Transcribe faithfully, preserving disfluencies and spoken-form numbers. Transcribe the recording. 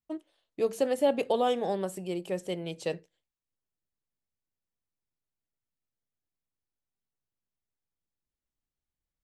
Yoksa mesela bir olay mı olması gerekiyor senin için?